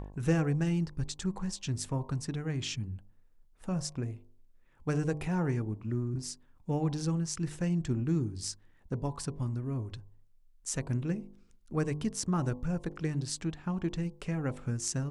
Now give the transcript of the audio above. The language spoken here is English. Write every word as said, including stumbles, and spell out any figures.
There remained but two questions for consideration. Firstly, whether the carrier would lose, or dishonestly feign to lose, the box upon the road. Secondly, whether Kit's mother perfectly understood how to take care of herself